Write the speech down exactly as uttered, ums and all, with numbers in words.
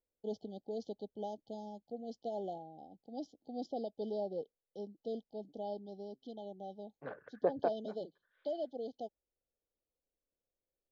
Pero es que me acuesto, qué placa, ¿cómo está la, cómo es, cómo está la pelea de Entel contra A M D? ¿Quién ha ganado? Supongo que A M D. Todo por esta.